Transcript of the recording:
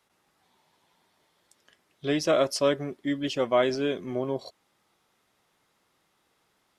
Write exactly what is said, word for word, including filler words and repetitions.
Laser erzeugen üblicherweise monochromes